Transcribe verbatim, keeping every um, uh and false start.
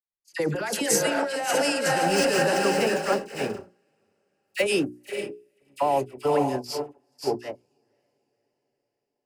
Say, but I can't see where that leads. And he says, that's okay, trust me. Faith involves the willingness to obey.